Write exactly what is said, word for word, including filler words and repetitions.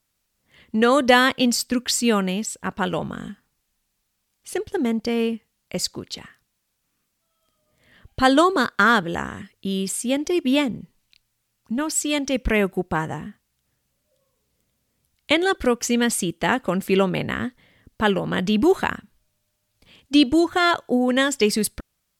No da instrucciones a Paloma. Simplemente escucha. Paloma habla y siente bien. No siente preocupada. En la próxima cita con Filomena, Paloma dibuja. Dibuja unas de sus